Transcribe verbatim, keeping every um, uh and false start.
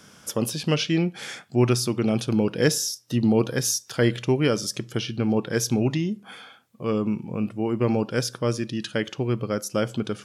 zwanzig Maschinen, wo das sogenannte Mode S, die Mode S-Trajektorie, also es gibt verschiedene Mode S-Modi, ähm, und wo über Mode S quasi die Trajektorie bereits live mit der